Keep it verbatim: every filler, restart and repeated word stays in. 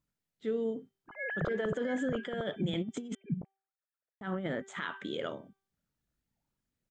就我觉得这个是一个年纪上面的差别咯。